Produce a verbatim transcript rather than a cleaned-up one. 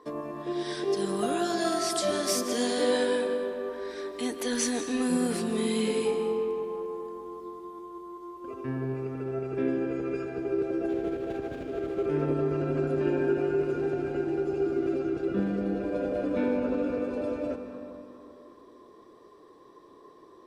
The world is just there, it doesn't move me.